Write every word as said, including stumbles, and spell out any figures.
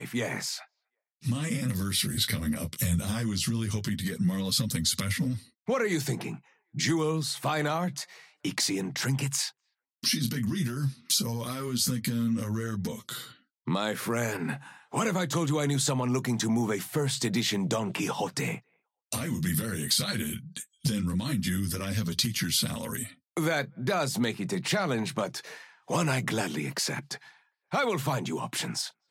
yes. My anniversary is coming up, and I was really hoping to get Marla something special. What are you thinking? Jewels, fine art, Ixian trinkets? She's a big reader, so I was thinking a rare book. My friend, what if I told you I knew someone looking to move a first edition Don Quixote? I would be very excited, then remind you that I have a teacher's salary. That does make it a challenge, but one I gladly accept. I will find you options.